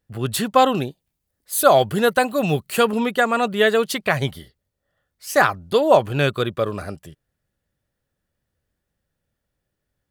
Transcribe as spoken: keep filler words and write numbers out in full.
ବୁଝିପାରୁନି ସେ ଅଭିନେତାଙ୍କୁ ମୁଖ୍ୟ ଭୂମିକାମାନ ଦିଆଯାଉଛି କାହିଁକି। ସେ ଆଦୌ ଅଭିନୟ କରିପାରୁନାହାନ୍ତି।